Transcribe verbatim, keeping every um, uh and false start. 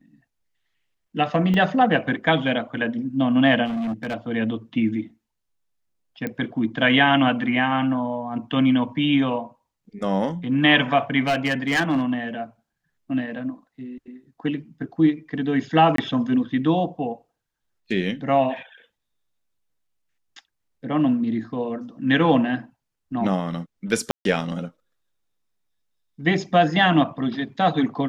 La famiglia Flavia per caso era quella di... No, non erano imperatori adottivi. Cioè, per cui Traiano, Adriano, Antonino Pio No? e Nerva prima di Adriano non era, non erano. E quelli per cui credo i Flavi sono venuti dopo, Sì. però, però non mi ricordo. Nerone? No. No, no. Vespasiano era. Vespasiano ha progettato il,